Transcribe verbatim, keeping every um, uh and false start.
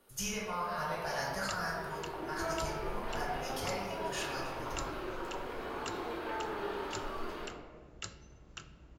دید ما همه برنده خواهند بود وقتی که نور بر پیکر این دشواری بدیم.